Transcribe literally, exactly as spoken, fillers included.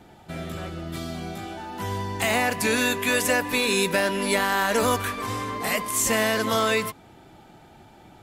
Erdő közepében járok, egyszer majd